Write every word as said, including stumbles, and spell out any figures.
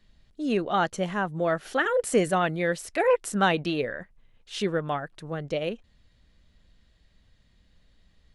"You ought to have more flounces on your skirts, my dear," she remarked one day.